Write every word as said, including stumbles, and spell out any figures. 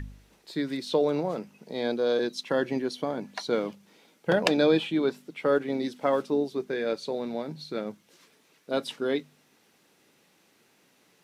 to the Soul-in-One, and uh, it's charging just fine. So apparently no issue with the charging these power tools with a uh, Soul-in-One, so that's great.